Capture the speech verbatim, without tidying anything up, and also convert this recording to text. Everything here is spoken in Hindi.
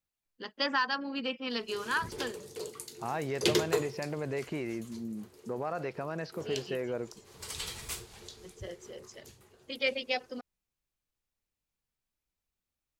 लगता है ज्यादा मूवी देखने लगे हो ना आजकल। हाँ ये तो मैंने रिसेंट में देखी, दोबारा देखा मैंने इसको फिर से अगर। अच्छा अच्छा अच्छा, ठीक है ठीक है, अब तुम